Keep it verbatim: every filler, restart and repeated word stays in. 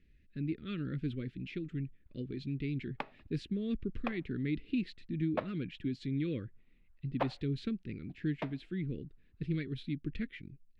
and the honor of his wife and children always in danger, the small proprietor made haste to do homage to his seigneur, and to bestow something on the church of his freehold, that he might receive protection,